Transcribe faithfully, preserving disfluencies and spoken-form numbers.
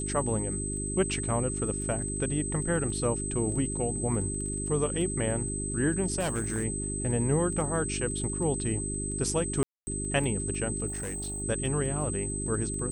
troubling him, which accounted for the fact that he had compared himself to a weak old woman. For the ape-man, reared in savagery and inured to hardships and cruelty, disliked to any of the gentler traits that in reality were his birthright.